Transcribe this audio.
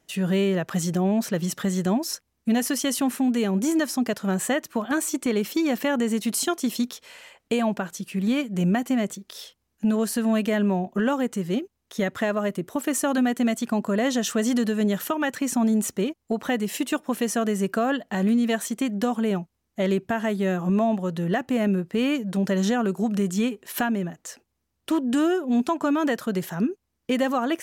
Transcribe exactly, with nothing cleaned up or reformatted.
assurer la présidence, la vice-présidence. Une association fondée en dix-neuf cent quatre-vingt-sept pour inciter les filles à faire des études scientifiques et en particulier des mathématiques. Nous recevons également Laure Ethévé, qui après avoir été professeure de mathématiques en collège a choisi de devenir formatrice en I N S P E auprès des futurs professeurs des écoles à l'Université d'Orléans. Elle est par ailleurs membre de l'A P M E P, dont elle gère le groupe dédié Femmes et Maths. Toutes deux ont en commun d'être des femmes et d'avoir l'expérience